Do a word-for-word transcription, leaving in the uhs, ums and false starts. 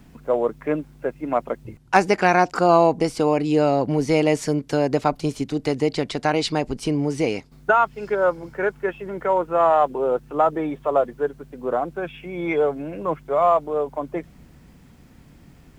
ca oricând să fim atractivi. Ați declarat că deseori muzeele sunt de fapt institute de cercetare și mai puțin muzee. Da, fiindcă cred că și din cauza slabei salarizări cu siguranță și, nu știu, a context